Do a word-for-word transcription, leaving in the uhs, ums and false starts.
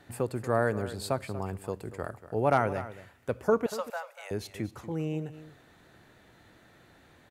filter dryer and there's a suction line filter dryer. Well, what are they? The purpose of them is to clean